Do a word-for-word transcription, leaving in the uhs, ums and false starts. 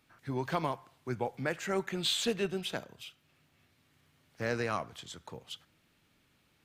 who will come up with what Metro consider themselves. They're the arbiters, of course.